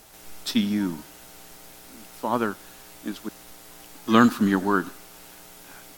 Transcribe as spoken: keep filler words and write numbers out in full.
to you. Father, as we learn from your word,